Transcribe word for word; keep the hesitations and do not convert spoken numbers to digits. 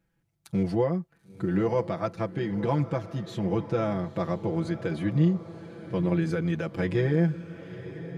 On voit que l'Europe a rattrapé une grande partie de son retard par rapport aux États-Unis pendant les années d'après-guerre,